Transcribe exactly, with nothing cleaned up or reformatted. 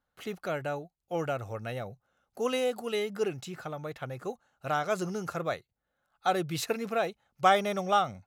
फ्लिपकार्टआव order हरनायाव गले-गले गोरोन्थि खालामबाय थानायखौ रागा जोंनो ओंखारबाय आरो बिसोरनिफ्राय बायनाय नंला आं।